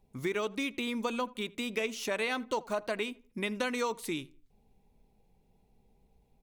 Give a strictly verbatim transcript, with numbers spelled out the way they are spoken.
ਵਿਰੋਧੀ ਟੀਮ ਵੱਲੋਂ ਕੀਤੀ ਗਈ ਸ਼ਰੇਆਮ ਧੋਖਾਧੜੀ ਨਿੰਦਣਯੋਗ ਸੀ।